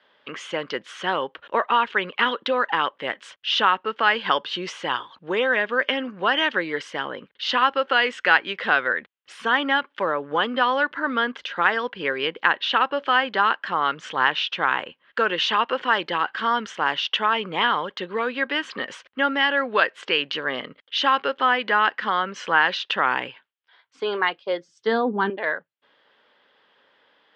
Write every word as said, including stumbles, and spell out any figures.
scented soap, or offering outdoor outfits, Shopify helps you sell. Wherever and whatever you're selling, Shopify's got you covered. Sign up for a one dollar per month trial period at shopify.com slash try. Go to shopify.com slash try now to grow your business, no matter what stage you're in. Shopify.com slash try. Seeing my kids still wonder